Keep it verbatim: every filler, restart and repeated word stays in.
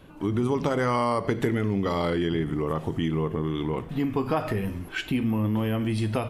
Dezvoltarea pe termen lung a elevilor, a copiilor lor. Din păcate, știm, noi am vizitat